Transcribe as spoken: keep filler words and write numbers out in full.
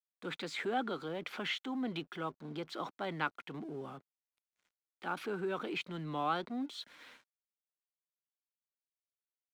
Durch das Hörgerät verstummen die Glocken jetzt auch bei nacktem Ohr. Dafür höre ich nun morgens